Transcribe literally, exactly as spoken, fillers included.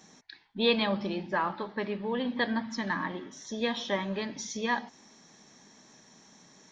Viene utilizzato per i voli internazionali sia Schengen sia